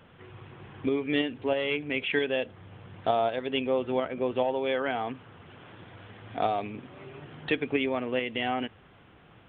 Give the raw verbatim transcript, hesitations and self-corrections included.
movement, play, make sure that uh, everything goes goes all the way around. Um, typically you want to lay it down